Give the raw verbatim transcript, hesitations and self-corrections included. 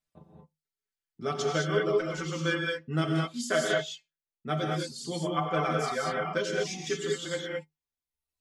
Dlaczego? Dlatego, że żeby napisać nawet słowo apelacja, też musicie przestrzegać